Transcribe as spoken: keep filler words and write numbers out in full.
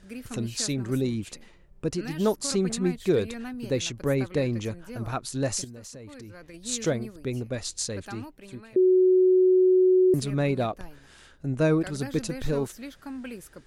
Ethan seemed relieved, but it did not seem to me good that they should brave danger and perhaps lessen their safety, strength being the best safety. Through were made up, and though it was a bitter pill,